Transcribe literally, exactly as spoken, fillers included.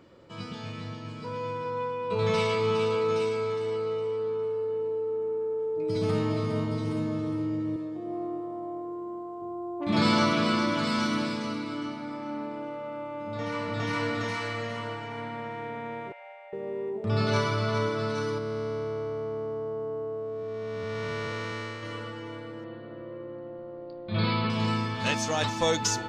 That's right, folks.